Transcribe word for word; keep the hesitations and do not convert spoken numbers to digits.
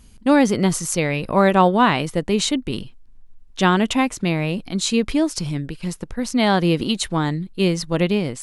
nor is it necessary or at all wise that they should be. John attracts Mary, and she appeals to him because the personality of each one is what it is.